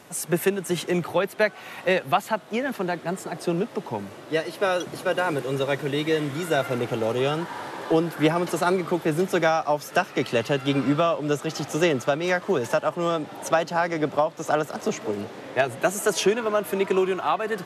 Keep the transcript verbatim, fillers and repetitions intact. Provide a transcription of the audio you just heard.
Das befindet sich in Kreuzberg. Äh, was habt ihr denn von der ganzen Aktion mitbekommen? Ja, ich war, ich war da mit unserer Kollegin Lisa von Nickelodeon. Und wir haben uns das angeguckt. Wir sind sogar aufs Dach geklettert gegenüber, um das richtig zu sehen. Es war mega cool. Es hat auch nur zwei Tage gebraucht, das alles abzusprühen. Ja, das ist das Schöne, wenn man für Nickelodeon arbeitet.